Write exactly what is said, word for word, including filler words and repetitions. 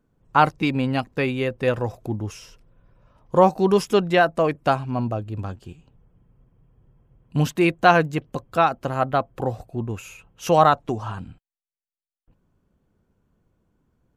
Arti minyak te yete Roh Kudus. Roh Kudus tu dia tahu itah membagi-bagi. Musti itah haji peka terhadap Roh Kudus, suara Tuhan.